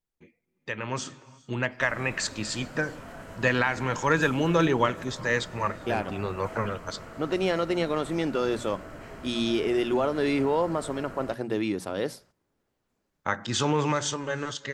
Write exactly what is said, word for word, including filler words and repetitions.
tenemos una carne exquisita, de las mejores del mundo, al igual que ustedes como argentinos, claro. ¿no? No tenía, no tenía conocimiento de eso. ¿Y del lugar donde vivís vos, más o menos cuánta gente vive, sabés? Aquí somos más o menos que